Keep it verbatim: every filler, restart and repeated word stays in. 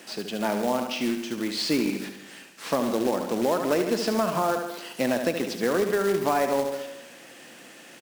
And I want you to receive from the Lord. The Lord laid this in my heart, and I think it's very, very vital